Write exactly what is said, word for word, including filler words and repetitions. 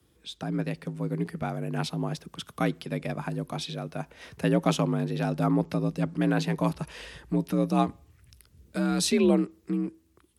tai en mä tiedä, voiko nykypäivänä enää samaistua, koska kaikki tekee vähän joka sisältöä, tai joka someen sisältöä, mutta tota, ja mennään siihen kohta. Mutta tota, ää, silloin niin